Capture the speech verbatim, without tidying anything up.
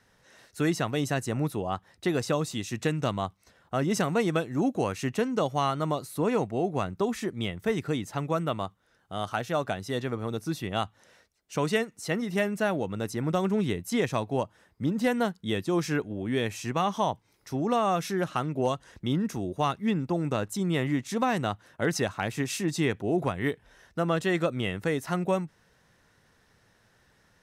所以想问一下节目组啊，这个消息是真的吗？啊，也想问一问，如果是真的话，那么所有博物馆都是免费可以参观的吗？啊，还是要感谢这位朋友的咨询啊。首先，前几天在我们的节目当中也介绍过，明天呢，也就是五月十八号，除了是韩国民主化运动的纪念日之外呢，而且还是世界博物馆日。那么这个免费参观